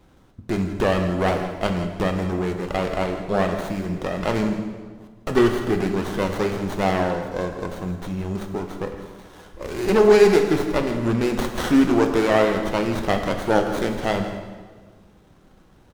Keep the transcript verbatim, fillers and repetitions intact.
been done right. I mean, done in the way that I, I want to see them done. I mean, there's good English translations now of, of some G English books, but in a way that just, I mean, remains true to what they are in a Chinese context, while at the same time